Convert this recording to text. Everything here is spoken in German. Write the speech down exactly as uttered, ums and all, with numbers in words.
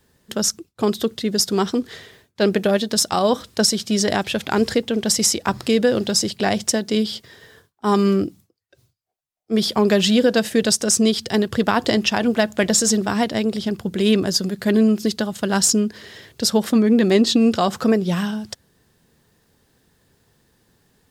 etwas Konstruktives zu machen, dann bedeutet das auch, dass ich diese Erbschaft antrete und dass ich sie abgebe und dass ich gleichzeitig ähm, mich engagiere dafür, dass das nicht eine private Entscheidung bleibt, weil das ist in Wahrheit eigentlich ein Problem. Also wir können uns nicht darauf verlassen, dass hochvermögende Menschen draufkommen, ja,